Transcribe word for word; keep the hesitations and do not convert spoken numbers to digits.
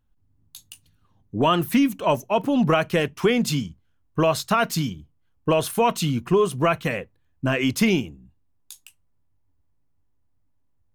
One-fifth of open bracket twenty plus thirty plus forty close bracket na eighteen.